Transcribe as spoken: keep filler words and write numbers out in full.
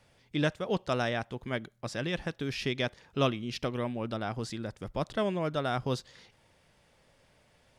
illetve ott találjátok meg az elérhetőséget Lali Instagram oldalához, illetve Patreon oldalához,